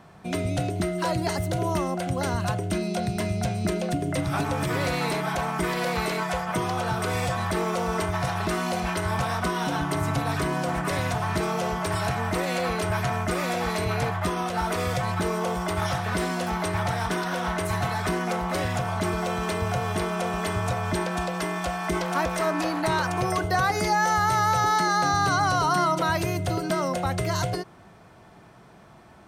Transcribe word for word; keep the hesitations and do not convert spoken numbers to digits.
Hanya semua buah hati.